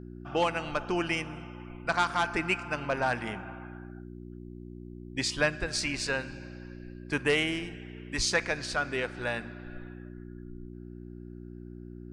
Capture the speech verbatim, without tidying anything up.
bonang matulin, nakakatinik ng malalim. This Lenten season, today, the second Sunday of Lent,